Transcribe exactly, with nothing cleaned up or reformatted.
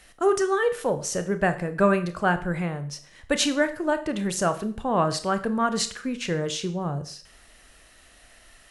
"Oh, delightful," said Rebecca, going to clap her hands, but she recollected herself and paused like a modest creature as she was.